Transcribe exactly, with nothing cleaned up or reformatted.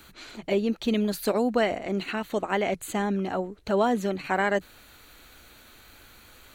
يمكن من الصعوبة نحافظ على أجسامنا أو توازن حرارة